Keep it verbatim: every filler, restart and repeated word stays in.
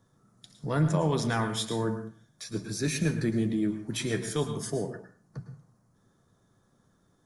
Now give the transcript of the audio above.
Lenthal was now restored to the position of dignity which he had filled before.